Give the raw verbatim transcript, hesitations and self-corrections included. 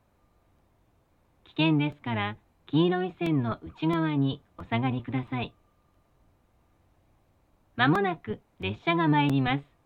危険ですから、黄色い線の内側にお下がりください。まもなく列車が参ります。